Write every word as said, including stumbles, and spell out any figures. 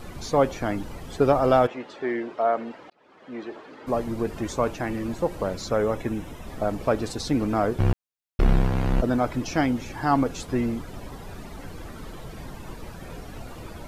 sidechain. So that allows you to um, use it like you would do sidechaining in software. So I can um, play just a single note, and then I can change how much the